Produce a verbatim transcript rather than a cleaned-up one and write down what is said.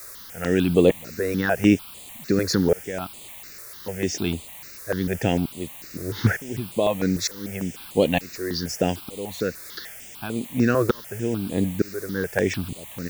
And I really believe that being out here, doing some workout, obviously having the time with with Bob and showing him what nature is and stuff, but also having, you know, go up the hill and, and do a bit of meditation for about twenty